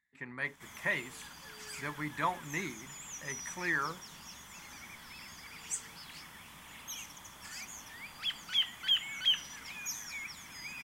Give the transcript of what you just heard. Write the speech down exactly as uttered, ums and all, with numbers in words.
can make the case that we don't need a clear